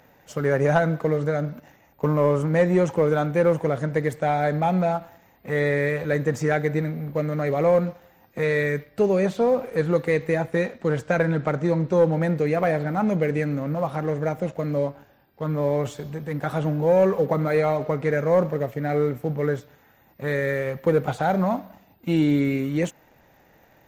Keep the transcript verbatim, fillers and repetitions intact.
solidaridad con los, con los medios, con los delanteros, con la gente que está en banda, eh, la intensidad que tienen cuando no hay balón. Eh, todo eso es lo que te hace pues, estar en el partido en todo momento, ya vayas ganando o perdiendo, no bajar los brazos cuando, cuando te, te encajas un gol o cuando haya cualquier error, porque al final el fútbol es, eh, puede pasar, ¿no? Y, y eso